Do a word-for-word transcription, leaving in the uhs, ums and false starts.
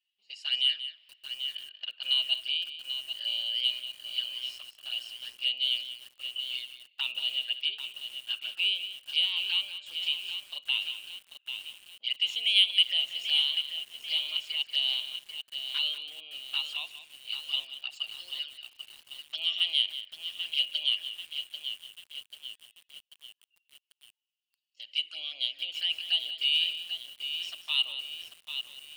sisanya terkena tadi eh, yang yang sebagiannya yang tambahannya tadi, nah berarti dia akan suci total. Ya di sini yang tidak sisa, yang masih ada al-muntasaf, ya, al-muntasaf itu yang tengahannya, bagian tengah. Jadi tengahnya ini misalnya kita nyuci separuh,